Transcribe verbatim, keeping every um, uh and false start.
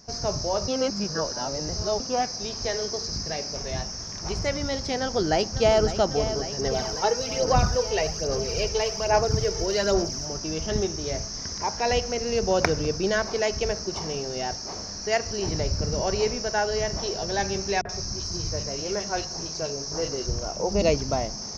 इसका बहुत ही नहीं सीधा होता मैंने लोग क्या है, प्लीज़ चैनल को सब्सक्राइब कर दो यार। जिसने भी मेरे चैनल को लाइक किया है उसका बहुत बहुत धन्यवाद। हर वीडियो को आप लोग लाइक करोगे, एक लाइक बराबर मुझे बहुत ज़्यादा मोटिवेशन मिलती है। आपका लाइक मेरे लिए बहुत ज़रूरी है, बिना आपके लाइक के मैं कुछ नहीं हूँ यार। तो यार प्लीज़ लाइक कर दो और ये भी बता दो यार कि अगला गेम प्ले आपको किस चीज़ का चाहिए, मैं हर चीज़ का गेम प्ले दे दूँगा। Okay guys bye.